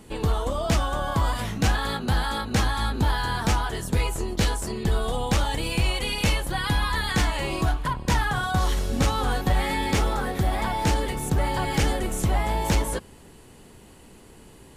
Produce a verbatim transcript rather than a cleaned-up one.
Whoa, my, my, my, my heart is racing just to know what it is like. Whoa, more than, more than I could expect. I could expect.